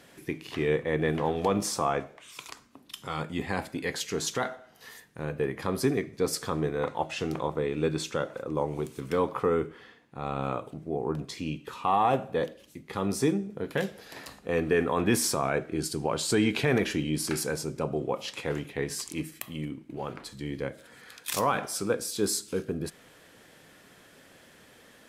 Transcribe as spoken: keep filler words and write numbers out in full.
thick here, and then on one side uh, you have the extra strap uh, that it comes in. It does come in an option of a leather strap along with the Velcro uh, warranty card that it comes in, okay? And then on this side is the watch. So you can actually use this as a double watch carry case if you want to do that. All right, so let's just open this.